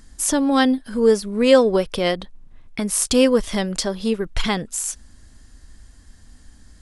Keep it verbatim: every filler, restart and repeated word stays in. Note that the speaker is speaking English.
someone who is real wicked, and stay with him till he repents.